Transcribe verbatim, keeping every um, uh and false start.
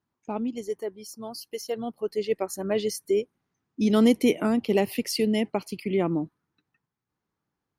Parmi les établissements spécialement protégés par Sa Majesté, il en était un qu'elle affectionnait particulièrement.